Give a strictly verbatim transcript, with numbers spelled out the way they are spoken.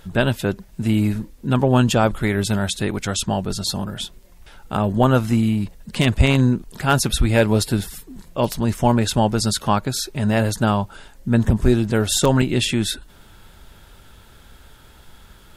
benefit the number one job creators in our state, which are small business owners. Uh, one of the campaign concepts we had was to f- ultimately form a small business caucus, and that has now been completed. There are so many issues